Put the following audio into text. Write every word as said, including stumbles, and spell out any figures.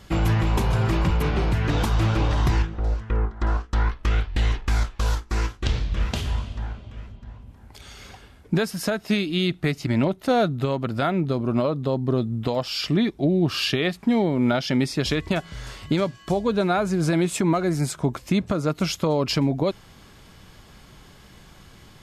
deset sati i pet minuta. Dobar dan, dobro, dobro došli u Šetnju. Naša emisija Šetnja ima pogodan naziv za emisiju magazinskog tipa, zato što o čemu god